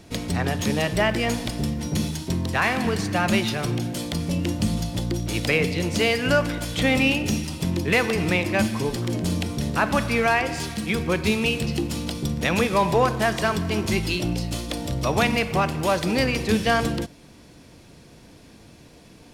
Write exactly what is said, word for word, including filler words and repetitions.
and a Trinidadian dying with starvation. The Bajan said, look, Trini, let we make a cook. I put the rice, you put the meat, then we gon' both have something to eat. But when the pot was nearly too done,